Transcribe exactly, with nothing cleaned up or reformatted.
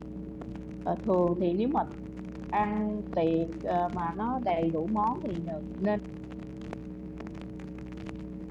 Ờ, thường thì nếu mà ăn tiệc ờ, mà nó đầy đủ món thì nên